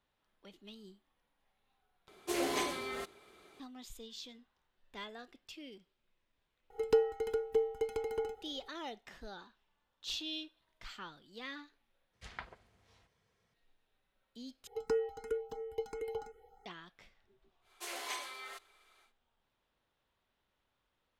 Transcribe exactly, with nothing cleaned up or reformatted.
with me. Conversation Dialogue two 第二课吃烤鸭 Eat duck